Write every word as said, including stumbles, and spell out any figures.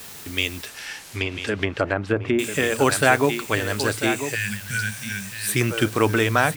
mint, mint, mint a nemzeti országok, vagy a nemzeti szintű problémák.